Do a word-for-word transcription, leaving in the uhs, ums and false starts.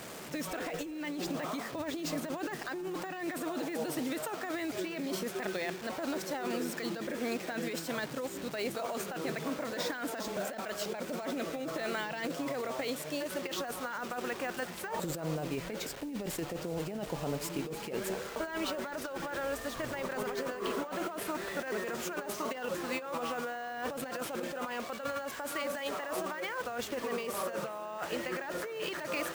To jest trochę inne niż na takich poważniejszych zawodach, a mimo ta ranga zawodów jest dosyć wysoka, więc przyjemnie się startuje. Na pewno chciałam uzyskać dobry wynik na dwieście metrów. Tutaj jest to ostatnia tak naprawdę szansa, żeby zebrać bardzo ważne punkty na ranking europejski. Jestem pierwszy raz na A B A w lekkiej atletyce. Zuzanna Wiecheć z Uniwersytetu Jana Kochanowskiego w Kielcach. Podoba mi się bardzo, uważam, że jest to świetna impreza właśnie dla takich młodych osób, które dopiero przyszły na studia lub studiują. Możemy poznać osoby, które mają podobne do nas pasje i zainteresowania. To świetne miejsce do integracji i takiej